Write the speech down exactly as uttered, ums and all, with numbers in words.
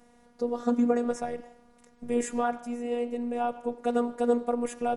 तो वहाँ भी बड़े मसाइल हैं, बेशुमार चीज़ें हैं जिनमें आपको कदम कदम पर मुश्किलात